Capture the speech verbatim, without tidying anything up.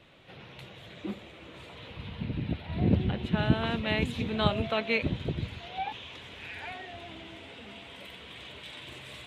अच्छा मैं इसकी बना लूँ ताकि